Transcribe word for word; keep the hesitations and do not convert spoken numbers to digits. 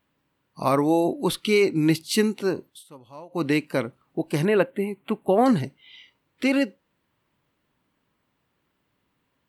और वो उसके निश्चिंत स्वभाव को देखकर वो कहने लगते हैं, तू कौन है? तेरे